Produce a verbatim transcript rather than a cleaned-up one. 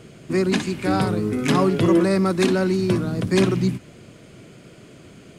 verificare, ma ho il problema della lira e per di